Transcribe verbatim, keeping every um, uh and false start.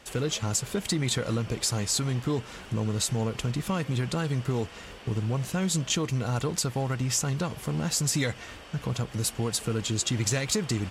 The village has a fifty metre Olympic-sized swimming pool, along with a smaller twenty-five metre diving pool. More than one thousand children and adults have already signed up for lessons here. I caught up with the Sports Village's Chief Executive, David